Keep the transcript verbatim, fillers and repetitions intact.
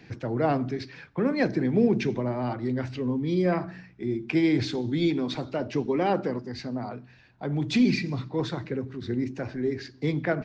restaurantes. Colonia tiene mucho para dar, y en gastronomía, eh, quesos, vinos, hasta chocolate artesanal. Hay muchísimas cosas que a los cruceristas les encantan.